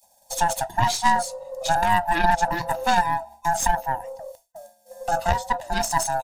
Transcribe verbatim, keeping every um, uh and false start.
sets the questions, generic knowledge about the theory, and so forth. It goes to processing